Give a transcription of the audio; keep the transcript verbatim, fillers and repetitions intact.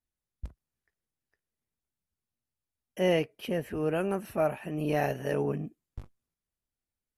Akka tura ad ferḥen yeɛdawen.